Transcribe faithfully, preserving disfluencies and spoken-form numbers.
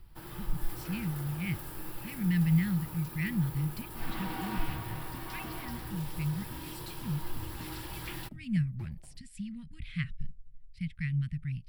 Two, yes. I remember now that your grandmother did not have both of them. Right hand and finger always two. Ring out once to see what would happen, said Grandmother Great.